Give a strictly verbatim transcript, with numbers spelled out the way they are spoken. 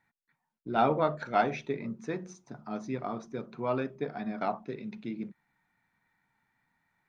Laura kreischte entsetzt, als ihr aus der Toilette eine Ratte entgegenkam.